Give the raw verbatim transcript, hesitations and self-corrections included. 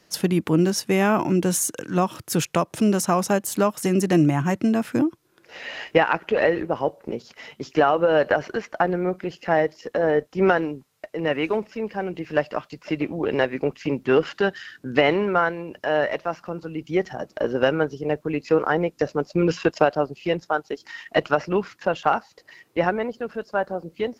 für die Bundeswehr, um das Loch zu stopfen, das Haushaltsloch? Sehen Sie denn Mehrheiten dafür? Ja, aktuell überhaupt nicht. Ich glaube, das ist eine Möglichkeit, die man in Erwägung ziehen kann und die vielleicht auch die C D U in Erwägung ziehen dürfte, wenn man äh, etwas konsolidiert hat. Also wenn man sich in der Koalition einigt, dass man zumindest für zweitausendvierundzwanzig etwas Luft verschafft. Wir haben ja nicht nur für zweitausendvierundzwanzig